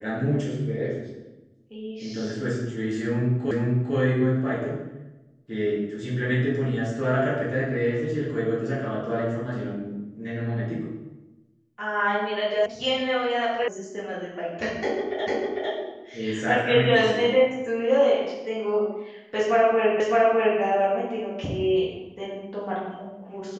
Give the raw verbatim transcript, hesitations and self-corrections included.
eran muchos P D Efes. Entonces, Ish. pues yo hice un, co- un código en Python que tú simplemente ponías toda la carpeta de P D Efes y el código te sacaba toda la información en un momentico. Ay, mira, ya sé quién le voy a dar por esos sistemas de Python. Porque yo Exactamente, en el sí. estudio, de hecho, tengo, pues para poder graduarme, tengo que ten- tomar como un curso